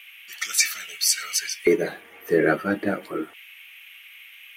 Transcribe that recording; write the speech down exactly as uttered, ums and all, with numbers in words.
They classify themselves as either Theravada or